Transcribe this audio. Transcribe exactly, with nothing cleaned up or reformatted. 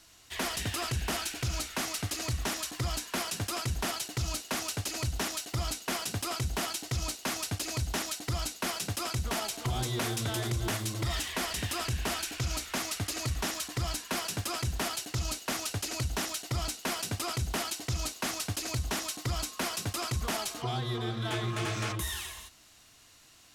Fly it in night.